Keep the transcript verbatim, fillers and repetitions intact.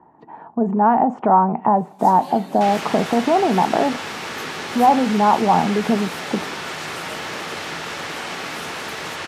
was not as strong as that of the closer family members. Red is not worn because it's, it's